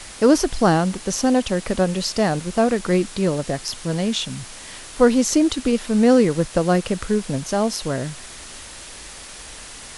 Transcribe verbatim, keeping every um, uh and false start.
It was a plan that the senator could understand without a great deal of explanation, for he seemed to be familiar with the like improvements elsewhere.